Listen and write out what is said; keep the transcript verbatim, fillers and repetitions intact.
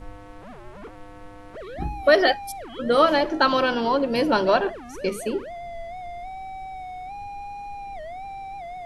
Pois é, tu mudou, né? Tu tá morando onde mesmo agora? Esqueci.